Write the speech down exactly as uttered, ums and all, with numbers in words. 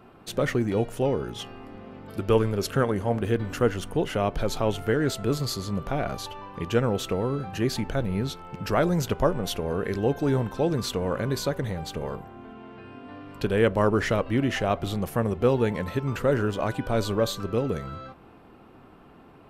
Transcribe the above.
especially the oak floors. The building that is currently home to Hidden Treasures Quilt Shop has housed various businesses in the past: a general store, JCPenney's, Dryling's department store, a locally owned clothing store, and a secondhand store. Today, a barbershop beauty shop is in the front of the building, and Hidden Treasures occupies the rest of the building.